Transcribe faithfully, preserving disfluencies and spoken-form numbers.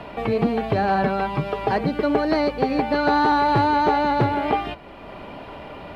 तेरी प्यार अज तुमले ईदवा